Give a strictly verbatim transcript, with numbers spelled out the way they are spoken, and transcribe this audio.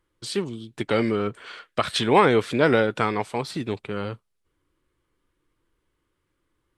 Si, vous t'es quand même euh, parti loin et au final, euh, t'as un enfant aussi, donc... euh,